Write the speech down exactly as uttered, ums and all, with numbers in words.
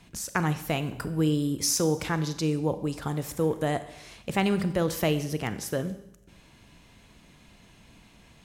And I think we saw Canada do what we kind of thought, that if anyone can build phases against them,